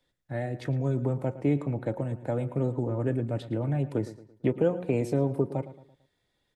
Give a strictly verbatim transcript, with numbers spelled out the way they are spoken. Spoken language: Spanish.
Ha hecho un muy buen partido y como que ha conectado bien con los jugadores del Barcelona y pues yo creo que eso fue parte